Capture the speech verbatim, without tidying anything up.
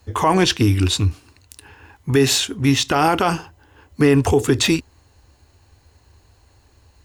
kongeskikkelsen. Hvis vi starter med en profeti,